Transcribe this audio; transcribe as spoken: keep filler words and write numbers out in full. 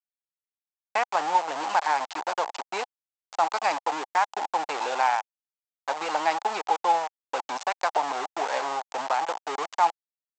Thép và nhôm là những mặt hàng chịu tác động trực tiếp, song các ngành công nghiệp khác cũng không thể lơ là. Đặc biệt là ngành công nghiệp ô tô bởi chính sách carbon mới của e u cấm bán động cơ đốt trong